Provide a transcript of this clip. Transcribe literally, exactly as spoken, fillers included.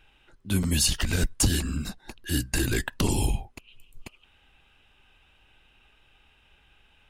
de musique latine et d'électro.